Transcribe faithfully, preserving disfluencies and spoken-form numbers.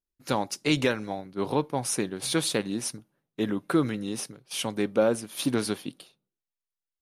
Il tente également de repenser le socialisme et le communisme sur des bases philosophiques.